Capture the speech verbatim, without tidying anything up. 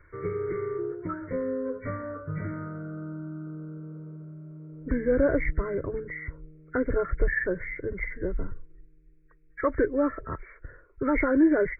Die Here is by ons uit Rigter ses en sewe. Op die oog af was hy nie juist